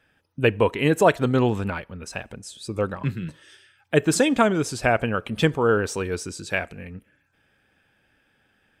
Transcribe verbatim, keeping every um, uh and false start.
They book it. And it's like the middle of the night when this happens. So they're gone. Mm-hmm. At the same time this is happening, or contemporaneously as this is happening,